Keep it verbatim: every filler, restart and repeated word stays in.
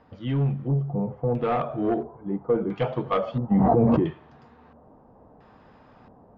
Guillaume Brouscon fonda au l'école de cartographie du Conquet.